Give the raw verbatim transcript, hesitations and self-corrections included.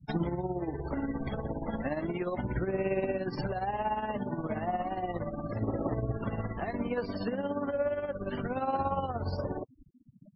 smoke, and your prayers like rags, and your silver cross